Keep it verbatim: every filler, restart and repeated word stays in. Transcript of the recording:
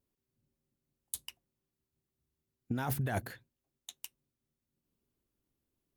NAFDAC